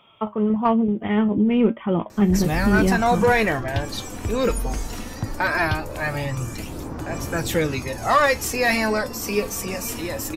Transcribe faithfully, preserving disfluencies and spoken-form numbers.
พอคุณพ่อคุณแม่ผมไม่หยุดทะเลาะกันสักที Man, that's a no-brainer, man. It's beautiful. Uh, uh, I mean, that's that's really good. All right, see ya, handler. See ya, see ya, see ya, see ya.